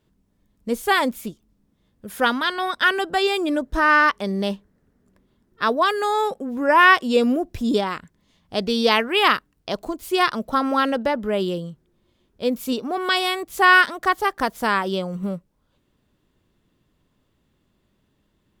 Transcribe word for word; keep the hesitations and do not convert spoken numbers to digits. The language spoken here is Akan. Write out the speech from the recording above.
Ne santi, mframa no ano bɛyɛ nwunu paa nnɛ. Awɔ no wura yɛn mu pii a, ɛde yare a ɛko tia nkwamoa no bɛbrɛ yɛn. Enti momma yɛnta nkatakata yɛn ho.